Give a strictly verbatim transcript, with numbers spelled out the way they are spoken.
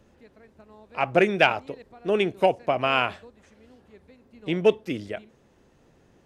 Abbrindato, non in coppa ma in bottiglia.